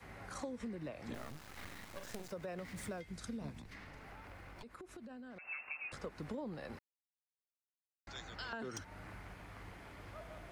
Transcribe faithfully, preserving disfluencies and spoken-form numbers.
golvende lijn. Ja. Dat geeft daarbij nog een fluitend geluid. Ik oefen daarna op de bron en... Ah.